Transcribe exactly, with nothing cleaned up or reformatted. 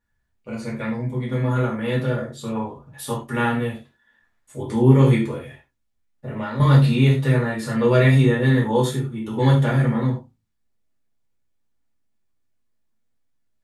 para acercarnos un poquito más a la meta, esos, esos planes futuros y pues, hermano, aquí este, analizando varias ideas de negocios. ¿Y tú cómo estás, hermano?